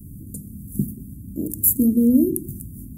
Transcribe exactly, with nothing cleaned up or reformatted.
Oops, the other way.